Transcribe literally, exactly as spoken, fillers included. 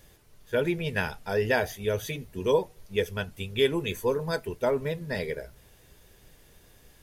S'eliminà el llaç i el cinturó i es mantingué l'uniforme totalment negre.